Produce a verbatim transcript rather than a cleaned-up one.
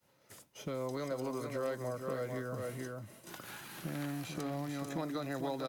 So we only have a little bit of a drag mark right here. Right here. And so, you know, if you want to go in here and weld